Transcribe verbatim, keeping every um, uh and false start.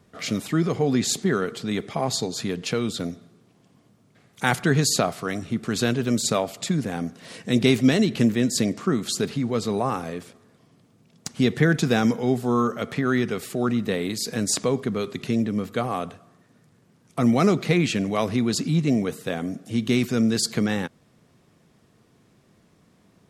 through the Holy Spirit to the apostles he had chosen. After his suffering, he presented himself to them and gave many convincing proofs that he was alive. He appeared to them over a period of forty days and spoke about the kingdom of God. On one occasion, while he was eating with them, he gave them this command: